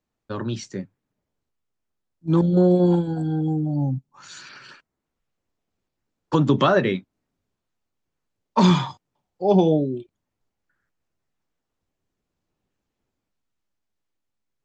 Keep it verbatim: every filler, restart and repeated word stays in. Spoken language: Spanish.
Dormiste. No. Con tu padre. Oh, oh.